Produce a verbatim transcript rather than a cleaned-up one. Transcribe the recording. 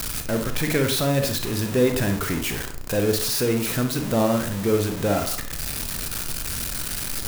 Our particular scientist is a daytime creature. That is to say, he comes at dawn and goes at dusk.